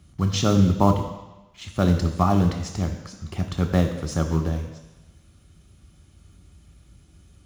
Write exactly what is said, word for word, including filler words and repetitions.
When shown the body, she fell into violent hysterics and kept her bed for several days.